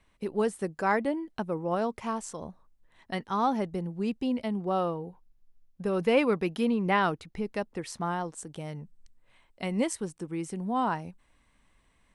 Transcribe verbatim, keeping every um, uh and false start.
It was the garden of a royal castle, and all had been weeping and woe, though they were beginning now to pick up their smiles again. And this was the reason why.